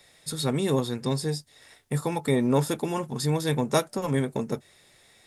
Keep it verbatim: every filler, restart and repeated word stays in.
sus amigos. Entonces, es como que no sé cómo nos pusimos en contacto, a mí me contactó